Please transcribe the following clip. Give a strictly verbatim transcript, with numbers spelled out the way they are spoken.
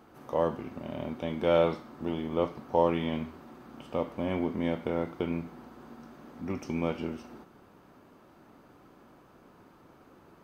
garbage, man. I think guys really left the party and stopped playing with me after I couldn't do too much. It was